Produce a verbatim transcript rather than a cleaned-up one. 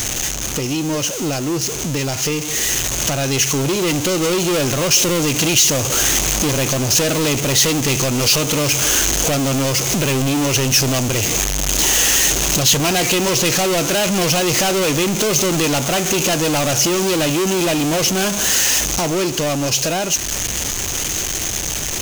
Pedimos la luz de la fe para descubrir en todo ello el rostro de Cristo y reconocerle presente con nosotros cuando nos reunimos en su nombre. La semana que hemos dejado atrás nos ha dejado eventos donde la práctica de la oración, el ayuno y la limosna ha vuelto a mostrar